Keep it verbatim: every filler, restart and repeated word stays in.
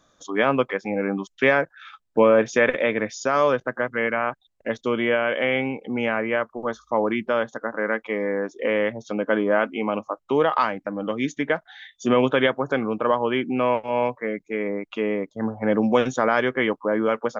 estudiando, que es ingeniería industrial, poder ser egresado de esta carrera, estudiar en mi área pues favorita de esta carrera, que es eh, gestión de calidad y manufactura, ah, y también logística. Sí me gustaría pues tener un trabajo digno, que, que, que, que me genere un buen salario, que yo pueda ayudar pues a